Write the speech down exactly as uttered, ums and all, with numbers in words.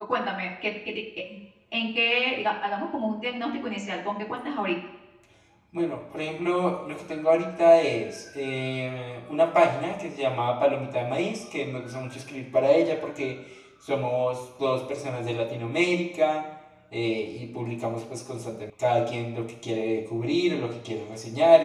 Cuéntame, ¿qué, qué, qué- ¿en qué, diga- hagamos como un diagnóstico inicial, ¿con qué cuentas ahorita? Bueno, por ejemplo, lo que tengo ahorita es eh, una página que se llama Palomita de Maíz, que me gusta mucho escribir para ella porque somos dos personas de Latinoamérica, eh, y publicamos pues constantemente cada quien lo que quiere cubrir o lo que quiere reseñar.